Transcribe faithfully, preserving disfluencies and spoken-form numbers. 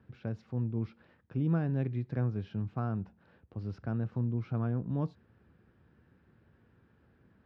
przez fundusz Klima Energy Transition Fund. Pozyskane fundusze mają umocnić